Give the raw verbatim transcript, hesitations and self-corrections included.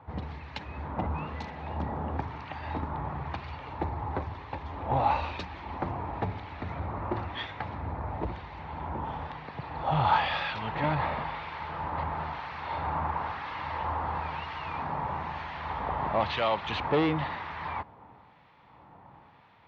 Right, I've just been